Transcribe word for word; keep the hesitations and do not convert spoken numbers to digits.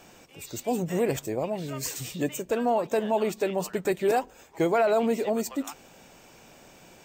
Parce que je pense que vous pouvez l'acheter, vraiment. C'est tellement, tellement riche, tellement spectaculaire que voilà, là on m'explique.